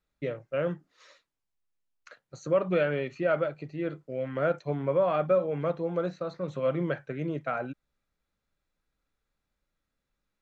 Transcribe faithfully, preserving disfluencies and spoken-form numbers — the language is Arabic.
فيها، فاهم؟ بس برضو يعني في اباء كتير وامهات، هم بقى اباء وامهات وهم لسه اصلا صغيرين محتاجين يتعلموا.